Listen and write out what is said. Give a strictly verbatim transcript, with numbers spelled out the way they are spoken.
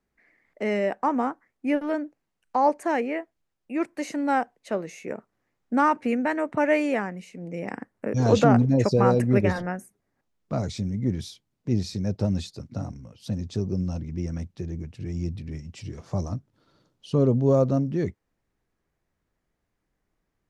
Ee, ama yılın altı ayı yurt dışında çalışıyor. Ne yapayım ben o parayı yani şimdi ya. Ö- Ya O şimdi da çok mesela mantıklı Gülis, gelmez. bak şimdi Gülis, birisiyle tanıştın, tamam mı? Seni çılgınlar gibi yemeklere götürüyor, yediriyor, içiriyor falan. Sonra bu adam diyor